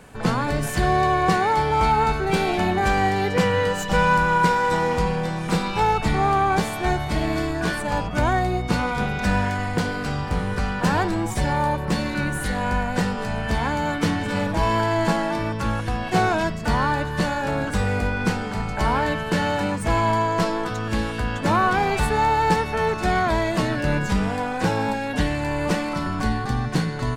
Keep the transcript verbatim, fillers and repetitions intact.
I saw a lovely lady stride across the fields at break of day, and softly sang the roundelay. The tide flows in, the tide flows out, twice every day returning.